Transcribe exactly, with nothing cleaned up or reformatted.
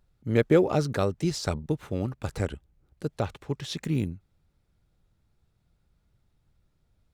مےٚ پیوٚو از غلطی سببہٕ فون پتھر تہٕ تتھ پھُٹ سکریٖن۔